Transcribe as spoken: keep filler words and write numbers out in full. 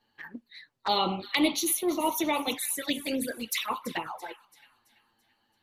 Um, and it just revolves around like silly things that we talk about, like